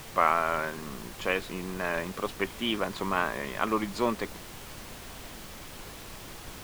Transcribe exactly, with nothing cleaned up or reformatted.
cioè in, in prospettiva, insomma all'orizzonte